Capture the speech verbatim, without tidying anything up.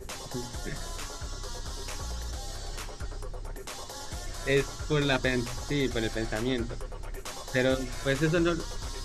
Es por la pen sí, por el pensamiento. Pero, pues, eso no